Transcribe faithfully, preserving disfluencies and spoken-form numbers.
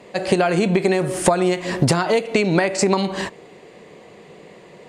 खिलाड़ी ही बिकने वाली हैं, जहां एक टीम मैक्सिमम